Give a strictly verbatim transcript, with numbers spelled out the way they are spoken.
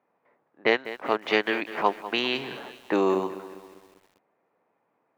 Then from January, from May to